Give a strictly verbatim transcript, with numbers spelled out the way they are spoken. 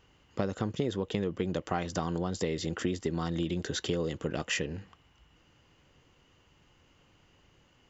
but the company is working to bring the price down once there is increased demand leading to scale in production.